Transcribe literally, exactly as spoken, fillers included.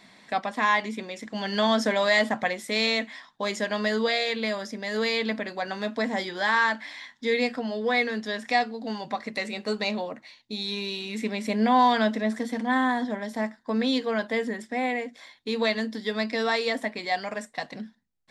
qué va a pasar y si me dice como no, solo voy a desaparecer o eso no me duele o sí me duele, pero igual no me puedes ayudar, yo diría como bueno, entonces ¿qué hago como para que te sientas mejor? Y si me dice no, no tienes que hacer nada, solo estar acá conmigo, no te desesperes y bueno, entonces yo me quedo ahí hasta que ya nos rescaten.